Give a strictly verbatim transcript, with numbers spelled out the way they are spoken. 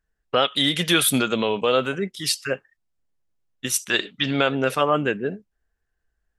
Tamam iyi gidiyorsun dedim ama bana dedin ki işte işte bilmem ne falan dedin.